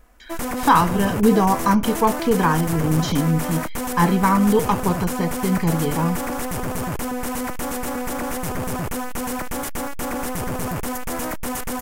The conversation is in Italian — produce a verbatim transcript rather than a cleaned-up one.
Favre guidò anche quattro drive vincenti, arrivando a quota sette in carriera.